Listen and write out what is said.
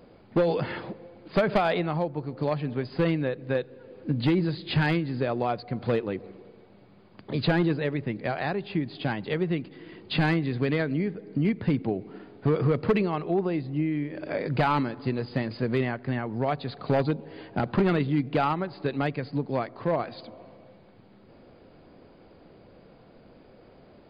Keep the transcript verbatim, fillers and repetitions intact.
Well, so far in the whole book of Colossians, we've seen that, that Jesus changes our lives completely. He changes everything. Our attitudes change. Everything changes. We're now new new people who, who are putting on all these new uh, garments, in a sense, of in our, in our righteous closet, uh, putting on these new garments that make us look like Christ.